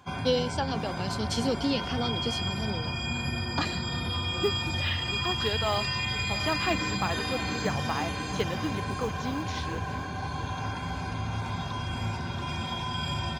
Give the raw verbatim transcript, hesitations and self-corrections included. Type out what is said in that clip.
对上校表白说，其实我第一眼看到你就喜欢上你了。他觉得好像太直白的就表白，显得自己不够矜持。